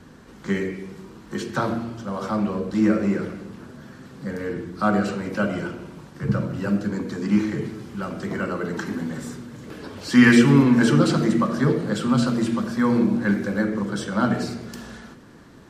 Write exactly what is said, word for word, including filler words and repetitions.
que están trabajando día a día en el área sanitaria que tan brillantemente dirige la antequera Belén Jiménez. Sí, es, un, es una satisfacción, es una satisfacción el tener profesionales